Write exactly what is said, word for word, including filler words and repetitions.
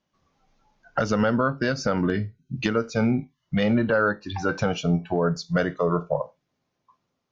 As a member of the Assembly, Guillotin mainly directed his attention towards medical reform.